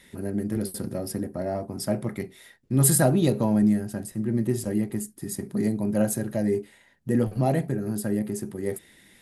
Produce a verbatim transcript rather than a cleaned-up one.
Normalmente a los soldados se les pagaba con sal porque no se sabía cómo venía la sal, simplemente se sabía que este, se podía encontrar cerca de, de los mares, pero no se sabía que se podía